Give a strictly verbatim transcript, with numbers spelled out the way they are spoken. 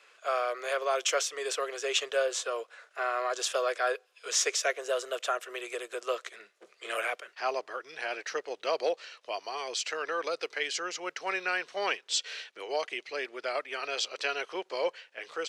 Um, they have a lot of trust in me, this organization does, so um, I just felt like I, it was six seconds, that was enough time for me to get a good look, and you know what happened. Halliburton had a triple-double, while Miles Turner led the Pacers with twenty-nine points. Milwaukee played without Giannis Antetokounmpo, and Chris